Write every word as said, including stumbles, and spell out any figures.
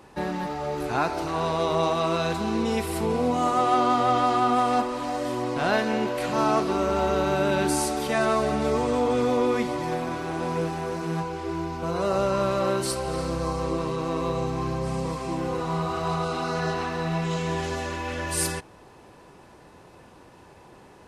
خطار میفوا ان کابس کونوی است